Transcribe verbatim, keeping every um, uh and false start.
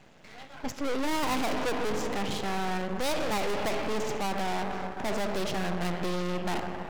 Yesterday, yeah, I had good discussion. Then like we practice for the presentation on Monday, but